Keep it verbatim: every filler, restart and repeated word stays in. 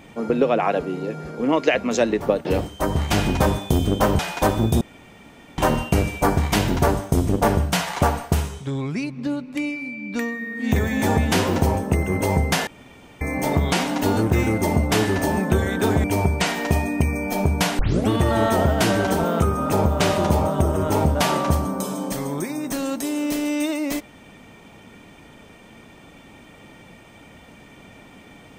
باللغة العربية، ومن هون طلعت مجلة برا.